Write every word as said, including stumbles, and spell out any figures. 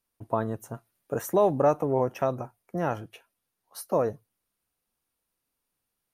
— Паніце, прислав братового чада, княжича, Остоя.